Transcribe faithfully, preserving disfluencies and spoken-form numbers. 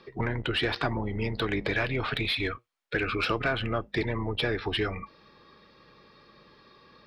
un entusiasta movimiento literario frisio, pero sus obras no obtienen mucha difusión.